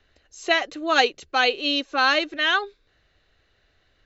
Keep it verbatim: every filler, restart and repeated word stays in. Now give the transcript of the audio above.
Set white by e five now.